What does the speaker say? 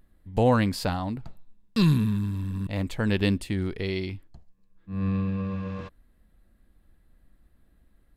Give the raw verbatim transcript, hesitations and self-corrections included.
boring sound mm. and turn it into a